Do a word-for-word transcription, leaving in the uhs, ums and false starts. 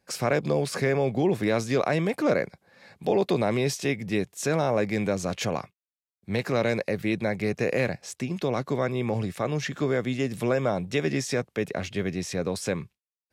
S farebnou schémou Gulf jazdil aj McLaren. Bolo to na mieste, kde celá legenda začala. McLaren ef jeden gé té er. S týmto lakovaním mohli fanúšikovia vidieť v Le Mans deväťdesiatpäť až deväťdesiatosem.